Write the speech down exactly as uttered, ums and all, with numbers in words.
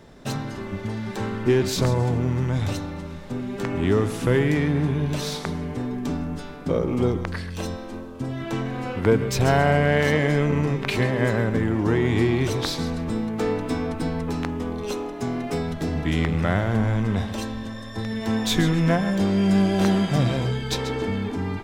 It's on your face, a look that time can't erase. Be mine tonight.